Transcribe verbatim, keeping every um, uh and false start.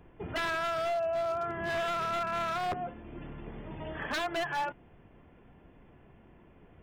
همه